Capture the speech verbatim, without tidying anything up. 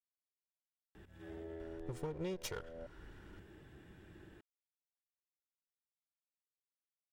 Of what nature?